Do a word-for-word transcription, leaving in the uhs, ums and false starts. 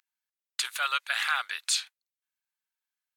Develop a habit.